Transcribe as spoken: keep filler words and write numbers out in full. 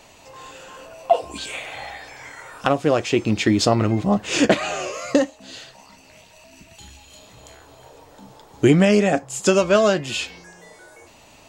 Oh yeah. I don't feel like shaking trees, so I'm gonna move on. We made it to the village.